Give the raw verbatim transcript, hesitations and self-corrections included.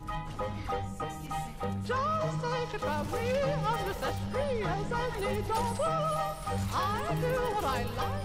Just take it from me, I'm just as free as any double. I do what I like.